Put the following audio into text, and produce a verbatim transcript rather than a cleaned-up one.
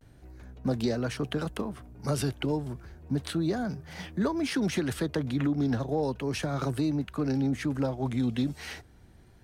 מגיע לשוטר הטוב. מה זה טוב? מצוין. לא משום שלפתע גילו מנהרות או שהערבים מתכוננים שוב להרוג יהודים,